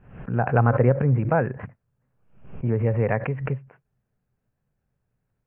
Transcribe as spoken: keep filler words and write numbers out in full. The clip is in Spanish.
la, la materia principal. Y yo decía, ¿será que es que esto